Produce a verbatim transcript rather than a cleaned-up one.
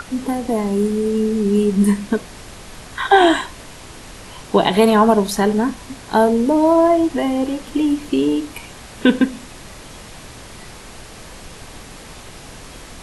انت بعيد. واغاني عمر وسلمى، الله يبارك لي فيك.